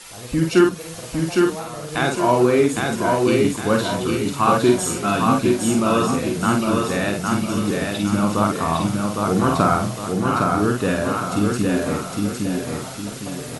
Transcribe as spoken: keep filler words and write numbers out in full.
Future, future, as always, as always, questions or topics, uh, you can email us at not your dad at gmail dot com. One more time, one more time, your dad, T T at T T at T T.